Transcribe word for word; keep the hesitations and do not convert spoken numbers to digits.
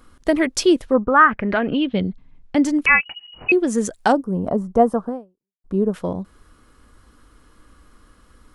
Then her teeth were black and uneven, and in fact, she was as ugly as Desiree beautiful.